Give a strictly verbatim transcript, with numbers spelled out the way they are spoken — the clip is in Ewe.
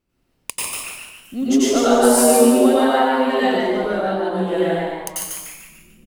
Ŋutsu eve siwo ƒe lãnɛ le teƒe ewolia.